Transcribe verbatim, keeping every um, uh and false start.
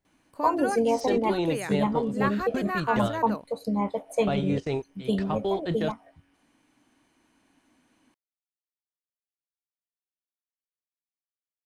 Khondron Simply an example could be done by using a couple adjustment.